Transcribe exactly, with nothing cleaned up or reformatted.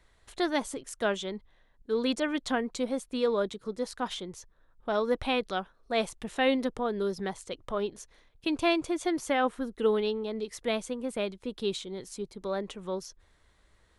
After this excursion, the leader returned to his theological discussions, while the pedlar, less profound upon those mystic points, contented himself with groaning and expressing his edification at suitable intervals.